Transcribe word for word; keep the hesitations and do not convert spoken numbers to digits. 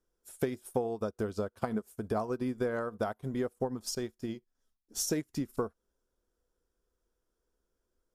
faithful, that there's a kind of fidelity there. That can be a form of safety. Safety for